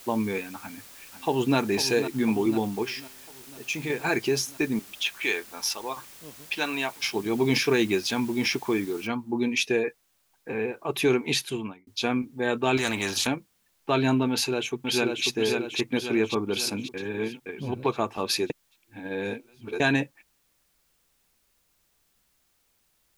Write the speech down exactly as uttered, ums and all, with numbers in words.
kullanmıyor yani hani. Havuz neredeyse gün boyu bomboş. Çünkü herkes dediğim gibi çıkıyor evden sabah. Planını yapmış oluyor. Bugün şurayı gezeceğim. Bugün şu koyu göreceğim. Bugün işte e, atıyorum İztuzu'na gideceğim veya Dalyan'ı gezeceğim. Dalyan'da mesela çok güzel mesela işte güzel, tekne turu yapabilirsin. E, e, mutlaka tavsiye ederim. E, yani